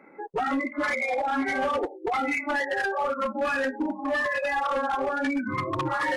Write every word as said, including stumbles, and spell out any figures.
One me crazy, one me low, one me crazy, all the boy, and two crazy, all I want you.